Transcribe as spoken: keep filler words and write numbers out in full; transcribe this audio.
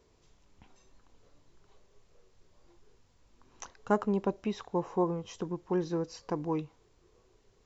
как мне подписку оформить чтобы пользоваться тобой